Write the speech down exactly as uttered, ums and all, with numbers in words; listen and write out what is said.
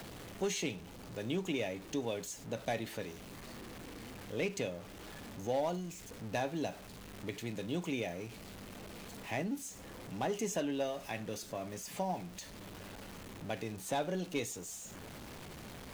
pushing the nuclei towards the periphery. Later, walls develop between the nuclei, hence multicellular endosperm is formed. But in several cases,